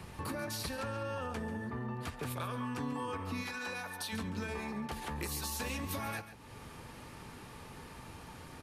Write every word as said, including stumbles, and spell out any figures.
Question if I'm the one he left to blame. It's the same fight.